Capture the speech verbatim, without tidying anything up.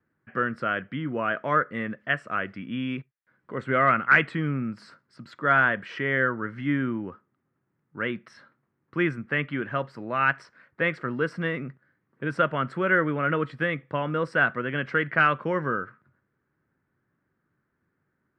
Burnside, B Y R N S I D E. Of course, we are on iTunes. Subscribe, share, review, rate. Please and thank you. It helps a lot. Thanks for listening. Hit us up on Twitter. We want to know what you think. Paul Millsap, are they going to trade Kyle Korver?